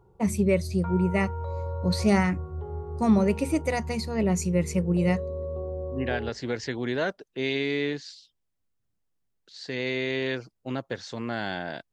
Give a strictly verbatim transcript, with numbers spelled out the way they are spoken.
la ciberseguridad? O sea, ¿cómo? ¿De qué se trata eso de la ciberseguridad? Mira, la ciberseguridad es ser una persona